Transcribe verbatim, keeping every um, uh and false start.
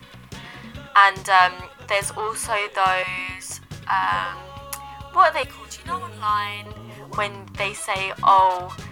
And um, there's also those, um, what are they called? You know, online when they say, oh,